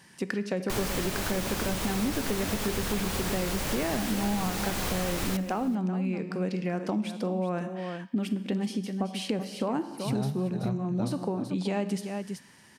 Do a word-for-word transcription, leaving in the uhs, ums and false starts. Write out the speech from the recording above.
Кричать: «О, Господи, какая прекрасная музыка, я хочу это слушать всегда и везде». Но как-то недавно мы говорили о том, что нужно приносить вообще все, всю свою любимую музыку. И я